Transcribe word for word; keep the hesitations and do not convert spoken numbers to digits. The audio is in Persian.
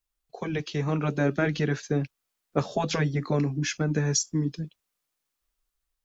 کل کیهان را در بر گرفته و خود را یگان و هوشمند هستی می‌دانی.